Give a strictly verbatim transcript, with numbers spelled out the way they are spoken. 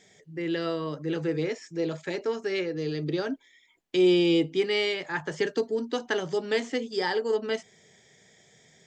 de, lo- de los bebés, de los fetos, de- del embrión, eh, tiene hasta cierto punto, hasta los dos meses y algo, dos meses